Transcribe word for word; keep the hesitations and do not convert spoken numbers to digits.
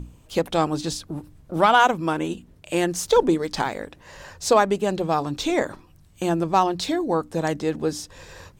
kept on was just run out of money and still be retired. So I began to volunteer. And the volunteer work that I did was